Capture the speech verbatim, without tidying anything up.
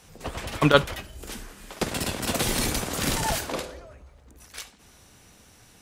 I'm dead.